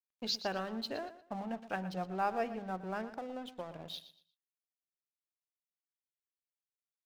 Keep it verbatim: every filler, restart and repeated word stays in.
És taronja amb una franja blava i una blanca en les vores.